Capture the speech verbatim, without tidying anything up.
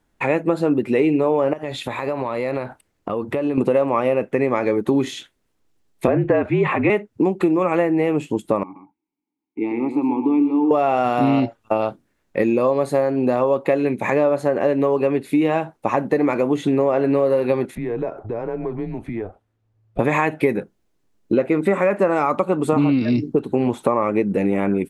حاجات مثلا بتلاقيه ان هو نقش في حاجه معينه او اتكلم بطريقه معينه التاني ما عجبتوش. فانت في حاجات ممكن نقول عليها ان هي مش مصطنعه. يعني مثلا موضوع اللي هو امم. آه، اللي هو مثلا ده هو اتكلم في حاجه مثلا قال ان هو جامد فيها، فحد تاني ما عجبوش ان هو قال ان هو ده جامد فيها، لا ده انا اجمد منه فيها. ففي حاجات كده. لكن في حاجات انا اعتقد بصراحه ان هي امم. ممكن تكون مصطنعه جدا يعني.